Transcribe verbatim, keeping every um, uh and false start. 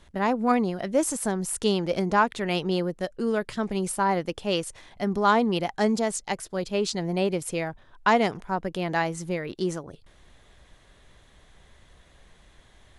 But I warn you, if this is some scheme to indoctrinate me with the Uller Company side of the case and blind me to unjust exploitation of the natives here, I don't propagandize very easily.